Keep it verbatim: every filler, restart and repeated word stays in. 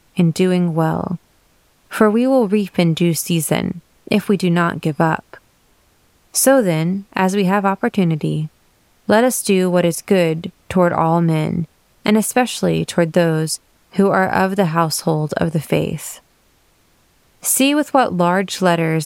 in doing well, for we will reap in due season if we do not give up. So then, as we have opportunity, let us do what is good toward all men, and especially toward those who are of the household of the faith. See with what large letters